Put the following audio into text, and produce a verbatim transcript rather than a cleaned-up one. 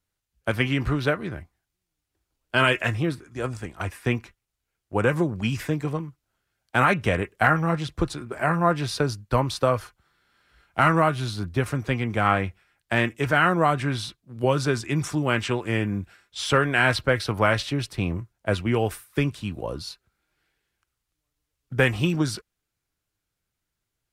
I think he improves everything. And I and here's the other thing. I think whatever we think of him, and I get it, Aaron Rodgers puts Aaron Rodgers says dumb stuff. Aaron Rodgers is a different thinking guy. And if Aaron Rodgers was as influential in certain aspects of last year's team as we all think he was, then he was